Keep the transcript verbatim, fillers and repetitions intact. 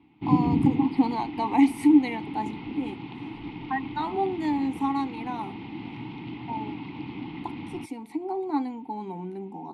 어 근데 저는 아까 말씀드렸다시피 잘 까먹는 사람이라 어 딱히 지금 생각나는 건 없는 것 같아요.